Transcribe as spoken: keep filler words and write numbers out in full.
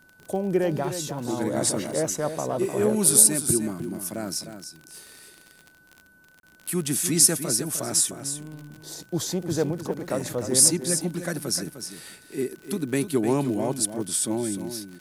congregacional. congregacional. Essa é a palavra correta. Eu uso sempre uma, uma frase que o difícil é fazer o fácil. O simples é muito complicado de fazer. O simples é complicado de fazer. É, tudo bem que eu amo altas produções,